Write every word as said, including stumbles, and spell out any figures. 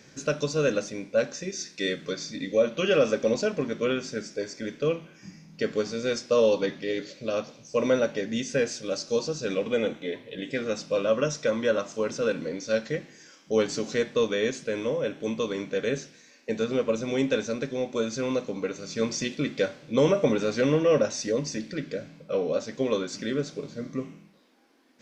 Esta cosa de la sintaxis, que pues igual tú ya las de conocer porque tú eres este escritor, que pues es esto de que la forma en la que dices las cosas, el orden en el que eliges las palabras, cambia la fuerza del mensaje o el sujeto de este, ¿no? El punto de interés. Entonces me parece muy interesante cómo puede ser una conversación cíclica. No una conversación, una oración cíclica, o así como lo describes, por ejemplo.